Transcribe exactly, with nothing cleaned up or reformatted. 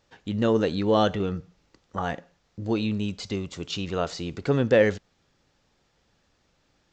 you know that you are doing like what you need to do to achieve your life. So you're becoming better